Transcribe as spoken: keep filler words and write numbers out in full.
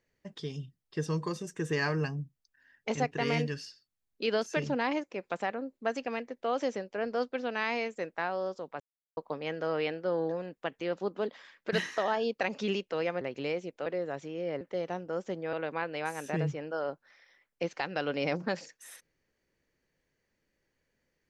Aquí, que son cosas que se hablan entre Exactamente. ellos. Y dos Sí, personajes que pasaron, básicamente todo se centró en dos personajes sentados o pasando, comiendo, viendo un partido de fútbol, pero todo ahí tranquilito, obviamente la iglesia y todo es así, él- eran dos señores, lo demás no iban a andar sí, haciendo escándalo ni demás.